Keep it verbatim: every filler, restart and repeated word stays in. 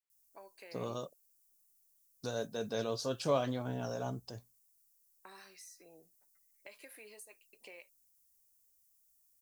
Ok. todo, de- desde los ocho años en adelante. Ay, sí. Es que fíjese que, que